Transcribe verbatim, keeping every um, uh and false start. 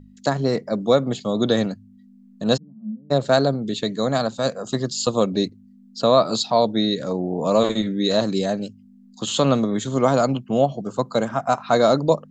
فتح لي ابواب مش موجوده هنا. الناس فعلا بيشجعوني على فع- فكره السفر دي، سواء اصحابي او قرايبي اهلي يعني، خصوصا لما بيشوفوا الواحد عنده طموح وبيفكر يحقق حاجه اكبر.